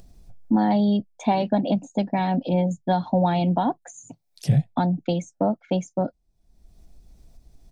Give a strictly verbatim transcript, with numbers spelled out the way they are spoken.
My tag on Instagram is the Hawaiian Box. Okay. On Facebook, Facebook